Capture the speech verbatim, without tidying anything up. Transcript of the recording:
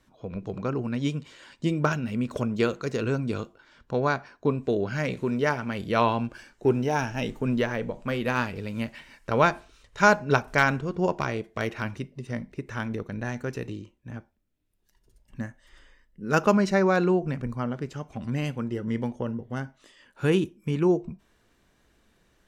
ผมผมก็รู้นะยิ่งยิ่งบ้านไหนมีคนเยอะก็จะเรื่องเยอะเพราะว่าคุณปู่ให้คุณย่าไม่ยอมคุณย่าให้คุณยายบอกไม่ได้อะไรเงี้ยแต่ว่าถ้าหลักการทั่วๆไปไปทางทิศทิศทางเดียวกันได้ก็จะดีนะครับนะแล้วก็ไม่ใช่ว่าลูกเนี่ยเป็นความรับผิดชอบของแม่คนเดียวมีบางคนบอกว่าเฮ้ยมีลูก